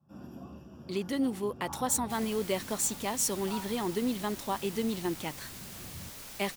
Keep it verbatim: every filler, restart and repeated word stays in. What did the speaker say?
Les deux nouveaux A trois cent vingt Neo d'Air Corsica seront livrés en deux mille vingt-trois et deux mille vingt-quatre. Air